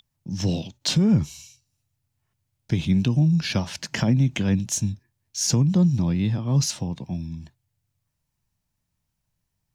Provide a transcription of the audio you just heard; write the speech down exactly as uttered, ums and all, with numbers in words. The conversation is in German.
Worte. Behinderung schafft keine Grenzen, sondern neue Herausforderungen.